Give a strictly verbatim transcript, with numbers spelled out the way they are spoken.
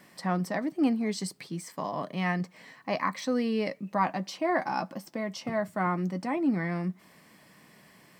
tone. So everything in here is just peaceful. And I actually brought a chair up, a spare chair from the dining room.